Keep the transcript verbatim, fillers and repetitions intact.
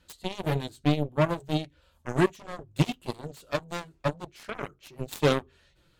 Stephen as being one of the original deacons of the of the church. And so